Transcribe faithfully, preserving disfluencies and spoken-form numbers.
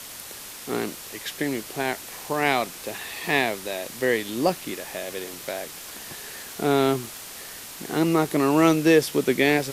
I'm extremely proud to have that, very lucky to have it, in fact. Uh, I'm not going to run this with the gas